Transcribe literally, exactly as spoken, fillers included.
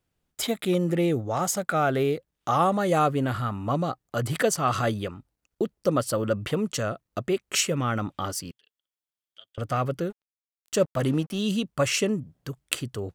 पथ्यकेन्द्रे वासकाले आमयाविनः मम अधिकसाहाय्यम्, उत्तमसौलभ्यं च अपेक्ष्यमाणम् आसीत्, तत्र तावत् च परिमितीः पश्यन् दुःखितोऽपि।